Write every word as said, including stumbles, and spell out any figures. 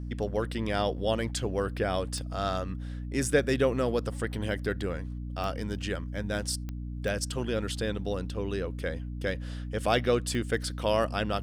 people working out, wanting to work out, um, is that they don't know what the freaking heck they're doing uh, in the gym. And that's that's totally understandable and totally okay. Okay. If I go to fix a car, I'm not